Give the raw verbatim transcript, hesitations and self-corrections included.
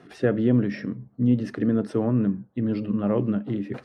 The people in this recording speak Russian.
всеобъемлющим, недискриминационным и международно и эффективным.